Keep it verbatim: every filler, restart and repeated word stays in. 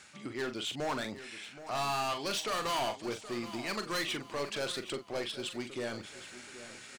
you here this morning. Uh, let's start off with the, the immigration protest that took place this weekend.